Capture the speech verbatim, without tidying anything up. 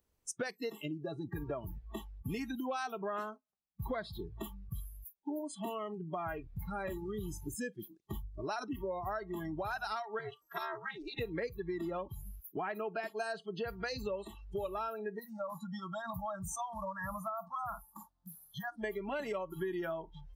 expected, and he doesn't condone it. Neither do I, LeBron. Question. Who's harmed by Kyrie specifically? A lot of people are arguing, why the outrage for Kyrie? He didn't make the video. Why no backlash for Jeff Bezos for allowing the video to be available and sold on Amazon Prime? Jeff making money off the video,